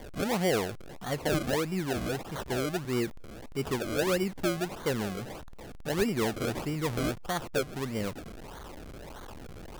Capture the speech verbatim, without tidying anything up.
On the whole, I thought Willoughby would wish to stay with a group which had already proved its friendliness, but New York would seem to have prospect for the gambler.